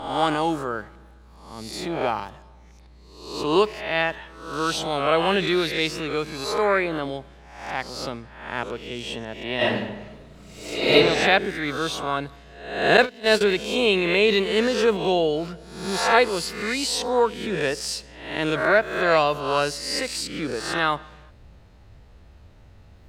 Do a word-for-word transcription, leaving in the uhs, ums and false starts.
on over um, to God. Look at verse one. What I want to do is basically go through the story, and then we'll tackle some application at the end. Daniel chapter three, verse one. Nebuchadnezzar the king made an image of gold, whose height was three score cubits, and the breadth thereof was six cubits. Now,